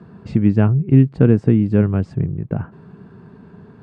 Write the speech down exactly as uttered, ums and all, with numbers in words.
십이 장 일 절에서 이 절 말씀입니다.